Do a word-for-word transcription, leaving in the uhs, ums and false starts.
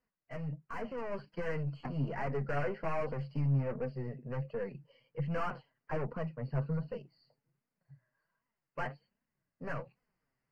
and I can almost guarantee either Gravity Falls or Steven Universe's victory. If not, I will punch myself in the face. But, no.